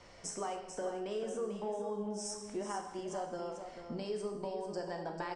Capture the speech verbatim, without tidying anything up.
It's like the nasal bones, you have these are the nasal bones, and then the